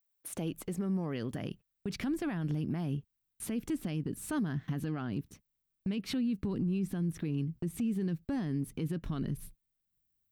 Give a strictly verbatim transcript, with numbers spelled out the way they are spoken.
States is Memorial Day, which comes around late May. Safe to say that summer has arrived. Make sure you've bought new sunscreen. The season of burns is upon us.